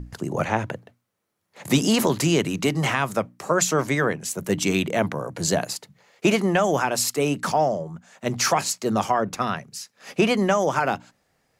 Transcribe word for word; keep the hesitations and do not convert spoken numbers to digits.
exactly what happened. The evil deity didn't have the perseverance that the Jade Emperor possessed. He didn't know how to stay calm and trust in the hard times. He didn't know how to